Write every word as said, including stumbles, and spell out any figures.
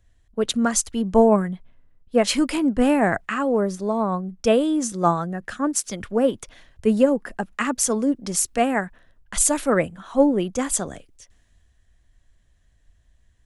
which must be borne. Yet who can bear hours long, days long, a constant weight, the yoke of absolute despair, a suffering wholly desolate?